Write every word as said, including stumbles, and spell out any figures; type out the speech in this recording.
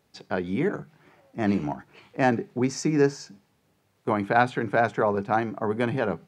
a year anymore. And we see this going faster and faster all the time. Are we going to hit a